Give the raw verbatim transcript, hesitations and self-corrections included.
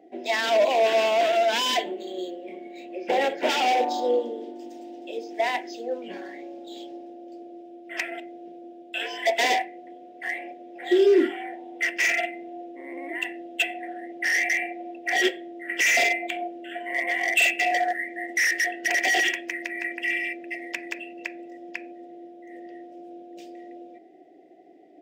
Now all I need is an apology. Is that too much? Is that you?